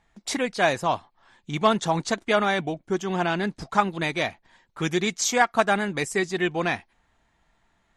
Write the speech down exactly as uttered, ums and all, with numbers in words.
칠 일자에서 이번 정책 변화의 목표 중 하나는 북한군에게 그들이 취약하다는 메시지를 보내